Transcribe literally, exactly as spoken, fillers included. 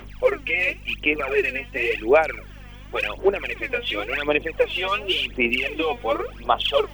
¿Por qué y qué va a haber en este lugar? Bueno, una manifestación, una manifestación y pidiendo por mayor